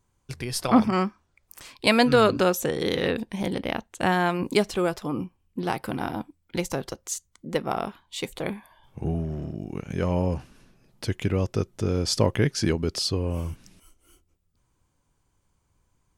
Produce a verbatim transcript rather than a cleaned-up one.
i stan. Mm-hmm. Ja, men då, mm. då säger Hailey det att um, jag tror att hon lär kunna lista ut att det var Shifter. Oh, ja. Tycker du att ett uh, Stalker X är jobbigt så...